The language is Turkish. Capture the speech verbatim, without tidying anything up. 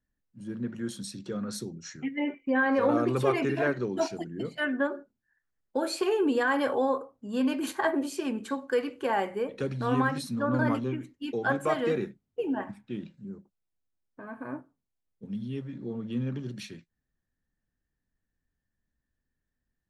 Üzerine biliyorsun sirke anası oluşuyor. Evet, yani onu bir Zararlı kere bakteriler de gördüm, çok da oluşabiliyor. şaşırdım. O şey mi yani, o yenebilen bir şey mi? Çok garip E, geldi. tabii Normalde yiyebilirsin. biz O onu hani normalde bir- püf deyip o bir atarız, bakteri. değil mi? Küf değil. Yok. Hı hı. Onu yiyebil, o yenebilir bir şey.